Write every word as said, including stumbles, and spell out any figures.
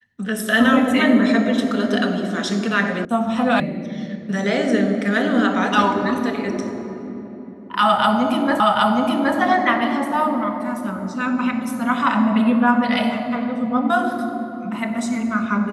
بس أنا طب أنتِ عمومًا باحب الشوكولاتة أوي، فعشان كده عجبتني. طب حلو أوي. ده لازم كمان وهابعت لِك أو كمان طريقتها. أو أو ممكن مث أو أو ممكن مثلًا نعملها سوا ونعكها سوا، عشان أنا باحب الصراحة أمّا باجي باعمل أي حاجة في المطبخ باحب أشير مع حد.